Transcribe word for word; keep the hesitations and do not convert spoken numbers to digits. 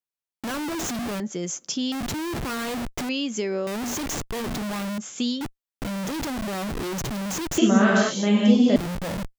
Number sequence is T two five three zero six eight one C and date of birth is twenty-sixth March nineteen thirty-four.